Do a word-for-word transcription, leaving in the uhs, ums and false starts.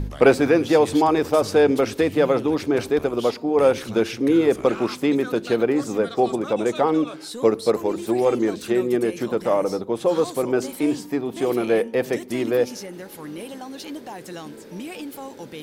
Presidenti Osmani tha se mbështetja vazhdueshme e Shteteve të Bashkuara është dëshmi e përkushtimit të qeverisë dhe popullit amerikan për të përforcuar mirëqenien e qytetarëve të Kosovës përmes institucioneve efektive.